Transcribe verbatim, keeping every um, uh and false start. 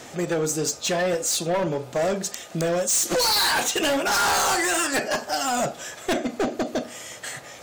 I mean, there was this giant swarm of bugs, and they went splash, and I went, oh!